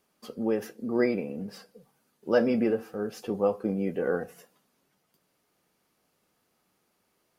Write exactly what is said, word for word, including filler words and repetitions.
with greetings. Let me be the first to welcome you to Earth.